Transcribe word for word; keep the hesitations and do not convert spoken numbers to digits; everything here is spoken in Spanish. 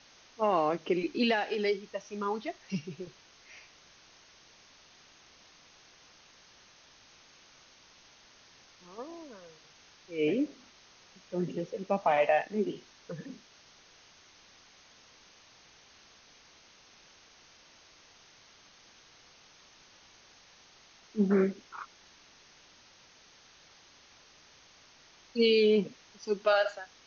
Ay, qué li- ¿Y la, y la hijita sí maulla? Ah, ok. Entonces el papá era Lili. Ujú. Sí, eso pasa.